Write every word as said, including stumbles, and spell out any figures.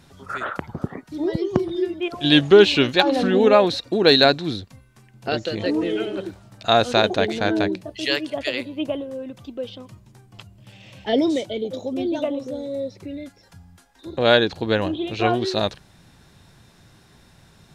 Les bush vert fluo là. Ouh là, il est à douze. Ah, okay. Ça attaque déjà. Ah, ça attaque, ça attaque. J'ai récupéré. Le, le petit bush. Hein. Allô, mais elle est trop belle là dans un squelette. Ouais, elle est trop belle, ouais. J'avoue, ça a un truc.